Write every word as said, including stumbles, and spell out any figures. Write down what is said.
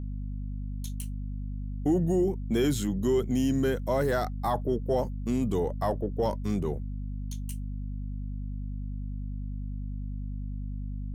Ugwu na-ezugo n'ime ọhịa akwụkwọ ndụ akwụkwọ ndụ.